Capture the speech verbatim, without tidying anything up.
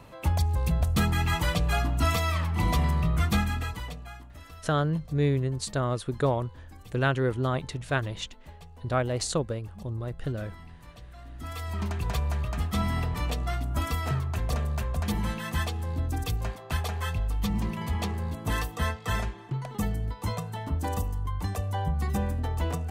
Sun, moon and stars were gone, the ladder of light had vanished, and I lay sobbing on my pillow.